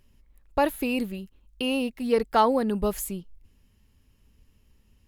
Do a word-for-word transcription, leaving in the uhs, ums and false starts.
ਪਰ ਫਿਰ ਵੀ ਇਹ ਇੱਕ ਯਰਕਾਊ ਅਨੁਭਵ ਸੀ।